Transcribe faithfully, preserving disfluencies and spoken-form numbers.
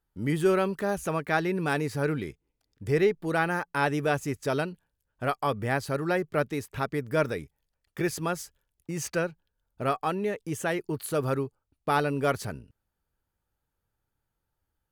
मिजोरमका समकालीन मानिसहरूले धेरै पुराना आदिवासी चलन र अभ्यासहरूलाई प्रतिस्थापित गर्दै क्रिसमस, इस्टर र अन्य इसाई उत्सवहरू पालन गर्छन्।